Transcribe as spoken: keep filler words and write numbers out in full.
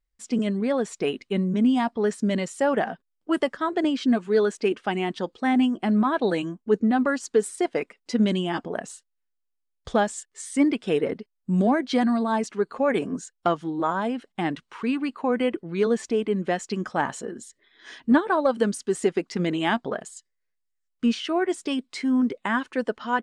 investing in real estate in Minneapolis, Minnesota, with a combination of real estate financial planning and modeling with numbers specific to Minneapolis, plus syndicated, more generalized recordings of live and pre-recorded real estate investing classes, not all of them specific to Minneapolis. Be sure to stay tuned after the podcast